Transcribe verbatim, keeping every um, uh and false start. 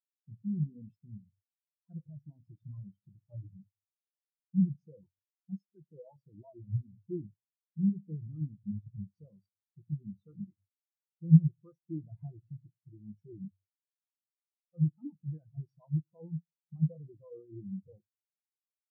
If you and me understand how to pass along such knowledge to the prodigy, even so, I suspect there are also a lot of men who, even if they have known this information for themselves, with even certainty, don't have the first clue about how to teach it to their own children. By the time I figured out how to solve this problem, my daughter was already an adult.